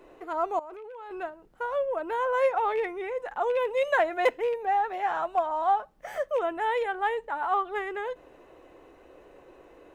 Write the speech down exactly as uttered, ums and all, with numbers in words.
หาหมอทุกวันน่ะถ้าหัวหน้าไล่ออกอย่างนี้จะเอาเงินที่ไหนไปให้แม่ไปหาหมอหัวหน้าอย่าไล่จ๋าออกเลยนะ